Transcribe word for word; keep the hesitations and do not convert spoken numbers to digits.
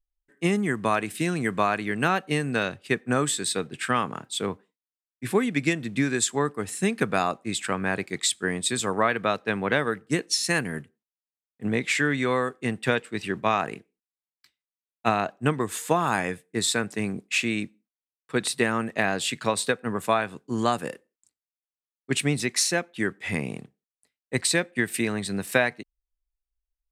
in your body, feeling your body. You're not in the hypnosis of the trauma. So before you begin to do this work or think about these traumatic experiences or write about them, whatever, get centered and make sure you're in touch with your body. Uh, number five is something she puts down as, she calls step number five, love it, which means accept your pain, accept your feelings and the fact that